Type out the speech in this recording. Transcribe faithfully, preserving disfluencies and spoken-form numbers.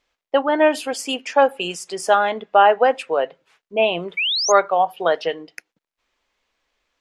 The winners receive trophies designed by Wedgwood, named for a golf legend.